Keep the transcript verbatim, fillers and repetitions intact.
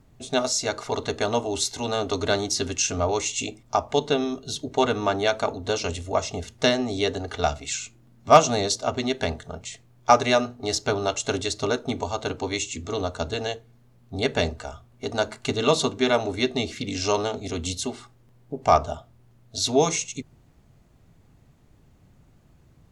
nas jak fortepianową strunę do granicy wytrzymałości, a potem z uporem maniaka uderzać właśnie w ten jeden klawisz. Ważne jest, aby nie pęknąć. Adrian, niespełna czterdziestoletni bohater powieści Bruna Kadyny, nie pęka. Jednak kiedy los odbiera mu w jednej chwili żonę i rodziców, upada. Złość i